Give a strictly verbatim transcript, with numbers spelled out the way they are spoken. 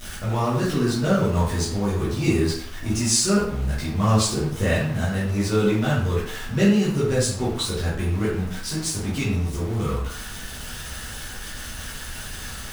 and while little is known of his boyhood years, it is certain that he mastered then and in his early manhood many of the best books that have been written since the beginning of the world.